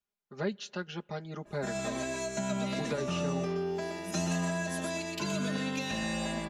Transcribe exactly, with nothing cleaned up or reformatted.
"Wejdź także pani Ruperto, udaj się..."